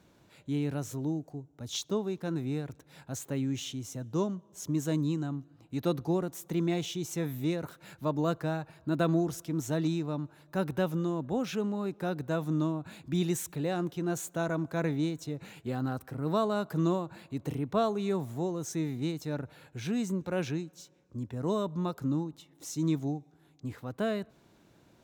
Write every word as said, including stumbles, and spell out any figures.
Ей разлуку, почтовый конверт, остающийся дом с мезонином, и тот город, стремящийся вверх, в облака над Амурским заливом. Как давно, Боже мой, как давно били склянки на старом корвете, и она открывала окно, и трепал ее в волосы ветер. Жизнь прожить, не перо обмакнуть в синеву, не хватает